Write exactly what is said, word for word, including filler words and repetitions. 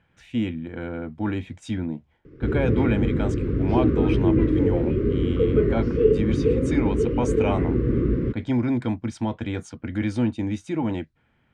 портфель более эффективный? Какая доля американских бумаг должна быть в нем? И как диверсифицироваться по странам? Каким рынкам присмотреться при горизонте инвестирования?